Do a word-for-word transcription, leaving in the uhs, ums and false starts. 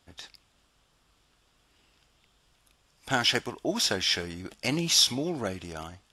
PowerShape will also show you any small radii